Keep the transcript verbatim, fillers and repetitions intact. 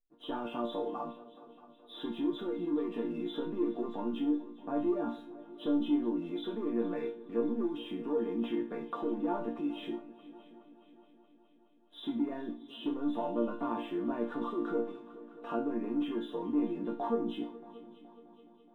加沙走廊。此决策意味着以色列国防军 I D F 将进入以色列认为仍有许多人质被扣押的地区。C B N 新闻访问了大使麦克赫克比，谈论人质所面临的困境。